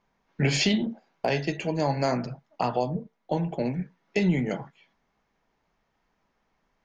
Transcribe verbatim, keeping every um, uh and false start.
Le film a été tourné en Inde, à Rome, Hong Kong et New York.